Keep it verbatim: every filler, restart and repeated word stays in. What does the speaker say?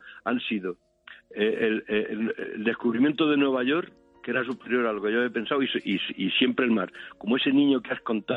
han sido eh, el, el, el descubrimiento de Nueva York, que era superior a lo que yo había pensado, y, y, y siempre el mar. Como ese niño que has contado,